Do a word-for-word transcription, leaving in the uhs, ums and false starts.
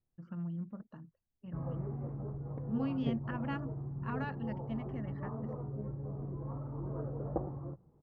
Fue muy importante, pero bueno. Muy bien, Abraham, ahora la que tiene que dejarte es